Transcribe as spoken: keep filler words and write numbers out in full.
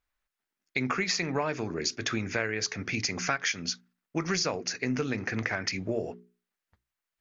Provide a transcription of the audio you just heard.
Increasing rivalries between various competing factions would result in the Lincoln County War.